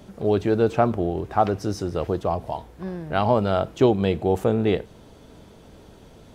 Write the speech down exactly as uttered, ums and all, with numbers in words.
我觉得川普他的支持者会抓狂，嗯，然后呢，就美国分裂。